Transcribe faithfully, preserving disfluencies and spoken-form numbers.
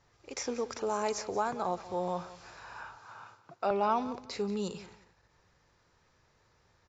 It looked like one of uh, alarm to me.